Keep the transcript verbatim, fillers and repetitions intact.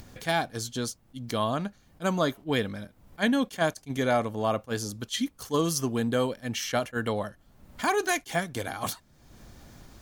The cat is just gone. And I'm like, wait a minute. I know cats can get out of a lot of places, but she closed the window and shut her door. How did that cat get out?